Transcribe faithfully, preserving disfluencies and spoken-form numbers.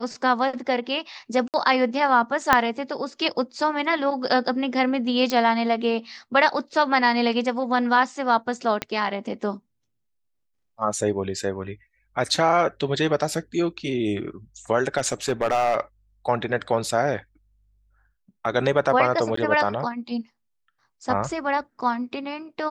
उसका वध करके जब वो अयोध्या वापस आ रहे थे तो उसके उत्सव में ना लोग अ, अपने घर में दिए जलाने लगे, बड़ा उत्सव मनाने लगे जब वो वनवास से वापस लौट के आ रहे थे तो। हाँ, सही बोली, सही बोली। अच्छा, तो मुझे ये बता सकती हो कि वर्ल्ड का सबसे बड़ा कॉन्टिनेंट कौन सा है? अगर नहीं बता वर्ल्ड पाना का तो मुझे सबसे बड़ा बताना। कॉन्टिनेंट, हाँ। सबसे बड़ा कॉन्टिनेंट तो